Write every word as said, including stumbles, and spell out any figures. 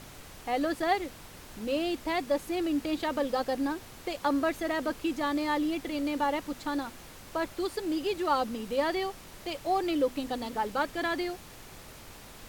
Hello sir! में इत्थै दस्सें मिंटें शा बलगा करनां ते अमृतसरै बक्खी जाने आह्लियें ट्रेनें बारै पुच्छा नां, पर तुस मिगी जोआब नेईं देआ दे ओ ते होरनें लोकें कन्नै गल्ल बात करा दे ओ।